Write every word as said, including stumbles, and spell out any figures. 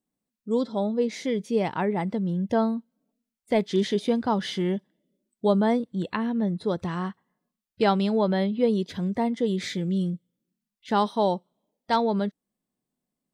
如同为世界而燃的明灯，在执事宣告时，我们以阿们作答，表明我们愿意承担这一使命。稍后，当我们